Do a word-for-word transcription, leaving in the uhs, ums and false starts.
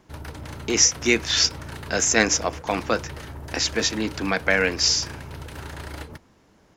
It gives a sense of comfort, especially to my parents.